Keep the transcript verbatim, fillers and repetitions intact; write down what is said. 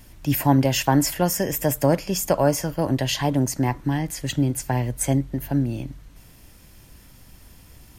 Die Form der Schwanzflosse ist das deutlichste äußere Unterscheidungsmerkmal zwischen den zwei rezenten Familien.